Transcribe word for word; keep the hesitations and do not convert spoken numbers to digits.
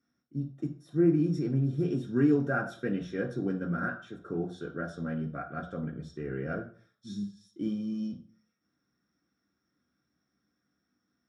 You, it's really easy. I mean, he hit his real dad's finisher to win the match, of course, at WrestleMania Backlash, Dominic Mysterio. Mm-hmm. He